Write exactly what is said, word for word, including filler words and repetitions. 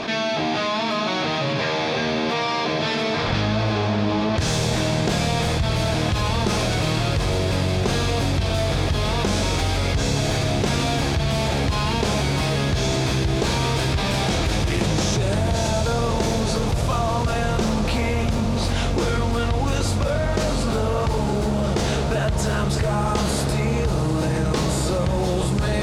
Times God stealing souls.